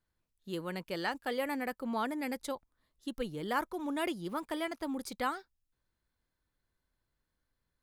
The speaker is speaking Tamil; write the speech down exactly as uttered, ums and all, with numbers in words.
இவனுக்கெல்லாம் கல்யாணம் நடக்குமான்னு நெனச்சோம், இப்ப எல்லாருக்கும் முன்னாடி இவன் கல்யாணத்த முடிச்சிட்டான்.